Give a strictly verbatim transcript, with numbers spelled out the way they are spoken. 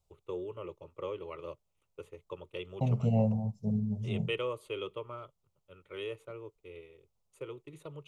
justo uno lo compró y lo guardó. Entonces como que hay mucho más. Entiendo, sí, sí. Eh, pero se lo toma, en realidad es algo que se lo utiliza mucho